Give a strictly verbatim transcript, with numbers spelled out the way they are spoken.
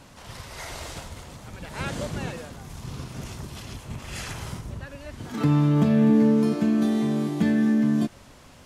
Ja, men det här kommer jag göra. Det där vill jag